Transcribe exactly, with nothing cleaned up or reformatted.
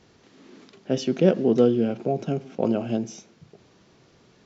as you get older you have more time on your hands